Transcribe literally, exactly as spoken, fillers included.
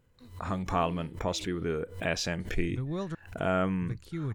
hung parliament, possibly with the S N P. Um,